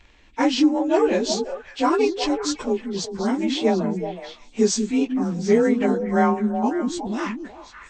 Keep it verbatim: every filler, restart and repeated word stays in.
As you will notice, Johnny Chuck's coat is brownish yellow. His feet are very dark brown, almost black.